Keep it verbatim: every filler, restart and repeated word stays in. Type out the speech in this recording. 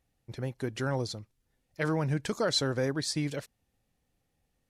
to make good journalism. Everyone who took our survey received a